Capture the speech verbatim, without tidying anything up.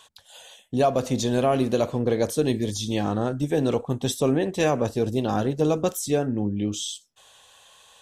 Gli abati generali della congregazione virginiana divennero contestualmente abati ordinari dell'abbazia Nullius.